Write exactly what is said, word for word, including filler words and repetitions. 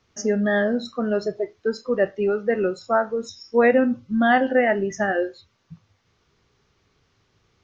relacionados con los efectos curativos de los fagos fueron mal realizados.